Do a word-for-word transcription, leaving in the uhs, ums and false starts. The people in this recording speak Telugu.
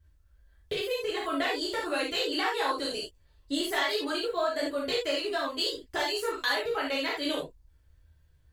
టిఫిన్ తినకుండా ఈతకు వెళ్తే ఇలాగే అవుతుంది. ఈసారి మునిగిపోవద్దనుకుంటే తెలివిగా ఉండి కనీసం అరటి పండైనా తిను.